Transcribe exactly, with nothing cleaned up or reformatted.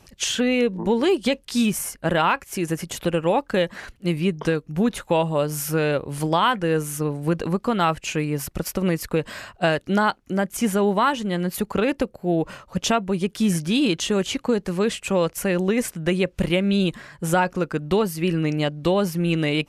Чи були якісь реакції за ці чотири роки від будь-кого з влади, з виконавчої, з представницької, на, на ці зауваження, на цю критику, хоча б якісь дії? Чи очікуєте ви, що цей лист дає прямі заклики до звільнення, до зміни